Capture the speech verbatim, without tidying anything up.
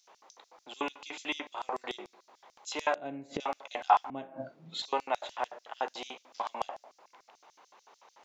Zulkifli Baharudin, Chia Eun Siang, and Ahmad Sonaj Haji Muhammad.